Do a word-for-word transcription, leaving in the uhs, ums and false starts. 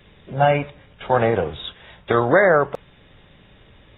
night tornadoes. They're rare, but